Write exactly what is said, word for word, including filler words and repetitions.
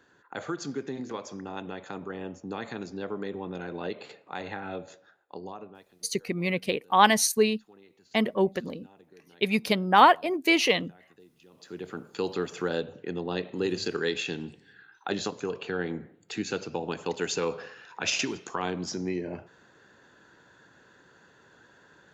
I've heard some good things about some non-Nikon brands. Nikon has never made one that I like. I have a lot of Nikon to communicate honestly and openly. If you cannot envision they jump to a different filter thread in the latest iteration, I just don't feel like carrying two sets of all my filters. So I shoot with primes in the uh,